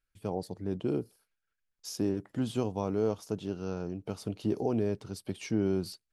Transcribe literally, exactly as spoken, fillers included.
différence entre les deux, c'est plusieurs valeurs, c'est-à-dire euh, une personne qui est honnête, respectueuse,